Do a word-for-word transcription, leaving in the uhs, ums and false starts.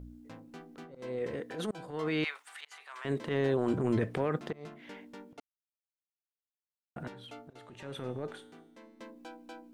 Eh, es un hobby físicamente, un, un deporte. ¿Has escuchado sobre box?